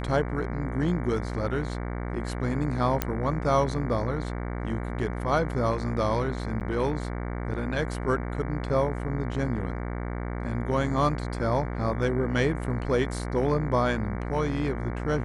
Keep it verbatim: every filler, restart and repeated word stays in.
typewritten green goods letters explaining how for one thousand dollars you could get five thousand dollars in bills that an expert couldn't tell from the genuine, and going on to tell how they were made from plates stolen by an employee of the Treasury.